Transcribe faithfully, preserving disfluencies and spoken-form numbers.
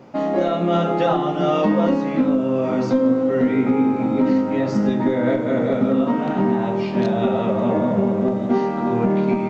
The Madonna was yours for free. Yes, the girl on a half shell could keep